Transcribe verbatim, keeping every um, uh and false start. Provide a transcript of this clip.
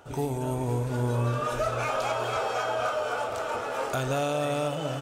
ألا